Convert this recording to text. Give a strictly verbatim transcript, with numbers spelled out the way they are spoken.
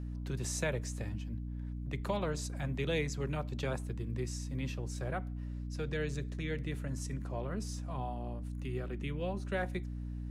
to the set extension. The colors and delays were not adjusted in this initial setup, so there is a clear difference in colors of the L E D walls graphic.